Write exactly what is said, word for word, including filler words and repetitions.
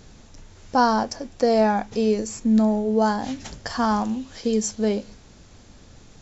But there is no one come his way.